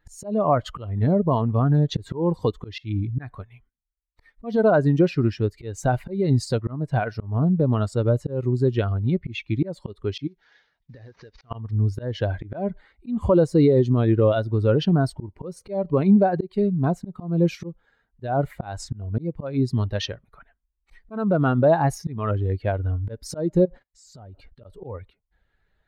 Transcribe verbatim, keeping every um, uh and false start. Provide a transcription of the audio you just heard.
سال آرچ کلاینر با عنوان چطور خودکشی نکنیم. ماجرا از اینجا شروع شد که صفحه اینستاگرام ترجمان به مناسبت روز جهانی پیشگیری از خودکشی ده سپتامبر نوزده شهریور این خلاصه اجمالی را از گزارش مذکور پست کرد با این وعده که متن کاملش رو در فصلنامه پاییز منتشر میکنه. منم به منبع اصلی مراجعه کردم، وبسایت سایک دات اورگ.